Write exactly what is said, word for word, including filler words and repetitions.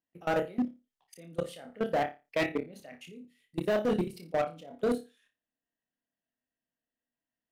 are again same those chapters that can be missed actually. These are the least important chapters.